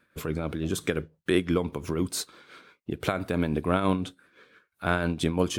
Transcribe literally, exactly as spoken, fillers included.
For example, you just get a big lump of roots, you plant them in the ground and you mulch